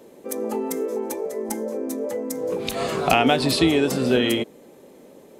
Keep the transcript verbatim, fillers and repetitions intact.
Um, as you see, this is a